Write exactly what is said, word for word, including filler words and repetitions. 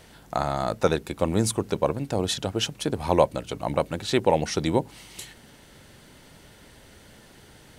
তাদেরকে কনভিন্স করতে পারবেন, তাহলে সেটা হবে সবচেয়ে ভালো আপনার জন্য। আমরা আপনাকে সেই পরামর্শ দিব।